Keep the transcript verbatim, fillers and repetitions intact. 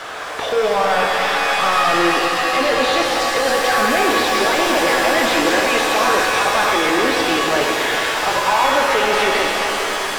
poor, um, and it was just, it was a tremendous drain on your energy. Whenever you saw this pop up in your newsfeed, like, of all the things you could